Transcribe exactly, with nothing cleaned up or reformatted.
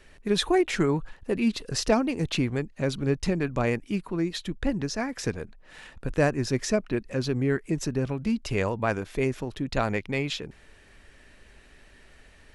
It is quite true that each astounding achievement has been attended by an equally stupendous accident, but that is accepted as a mere incidental detail by the faithful Teutonic nation.